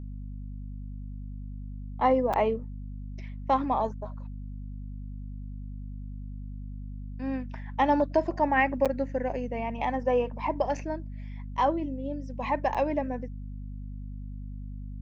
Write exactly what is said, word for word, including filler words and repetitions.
أيوه، أيوه، فاهمة قصدك. إمم، أنا متّفقة معاك برضه في الرأي ده، يعني أنا زيّك باحب أصلًا أوي الmemes وباحب أوي لمّا بت